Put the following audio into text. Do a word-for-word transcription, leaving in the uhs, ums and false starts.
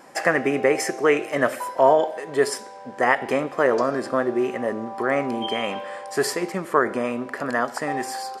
It's going to be basically in a all just that gameplay alone is going to be in a brand new game. So stay tuned for a game coming out soon. It's